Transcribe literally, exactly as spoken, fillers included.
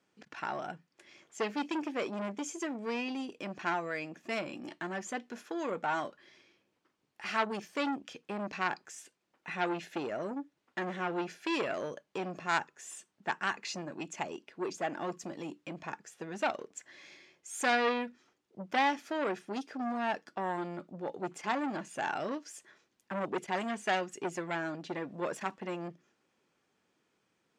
power. So if we think of it, you know, this is a really empowering thing. And I've said before about how we think impacts how we feel, and how we feel impacts the action that we take, which then ultimately impacts the result. So therefore, if we can work on what we're telling ourselves, and what we're telling ourselves is around, you know, what's happening